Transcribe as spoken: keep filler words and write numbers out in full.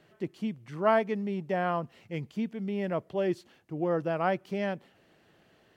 to keep dragging me down and keeping me in a place to where that I can't